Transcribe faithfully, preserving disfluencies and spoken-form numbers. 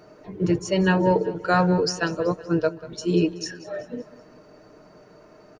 ndetse nabo ubwabo usanga bakunda kubyiyita.